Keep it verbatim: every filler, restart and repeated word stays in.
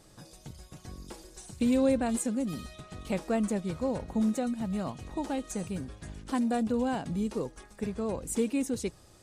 브이오에이 방송은 객관적이고 공정하며 포괄적인 한반도와 미국 그리고 세계 소식